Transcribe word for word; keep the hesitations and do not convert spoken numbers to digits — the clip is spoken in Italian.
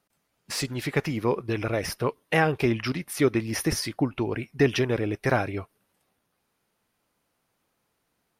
Significativo, del resto, è anche il giudizio degli stessi cultori del genere letterario.